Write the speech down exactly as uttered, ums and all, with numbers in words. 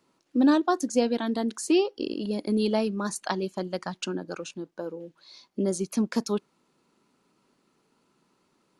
ምናልባት እግዚአብሔር አንዳንድ ጊዜ እኔ ላይ ማስጣል የፈለጋቸው ነገሮች ነበሩ እነዚህ ትምክህቶች